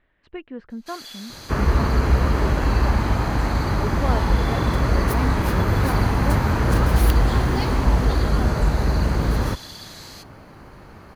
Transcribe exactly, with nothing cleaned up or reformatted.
Conspicuous consumption